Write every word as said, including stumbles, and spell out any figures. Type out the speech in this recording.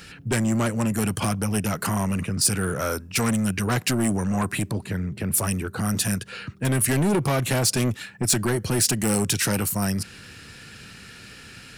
then you might want to go to podbelly dot com and consider uh, joining the directory where more people can can find your content. And if you're new to podcasting, it's a great place to go to try to find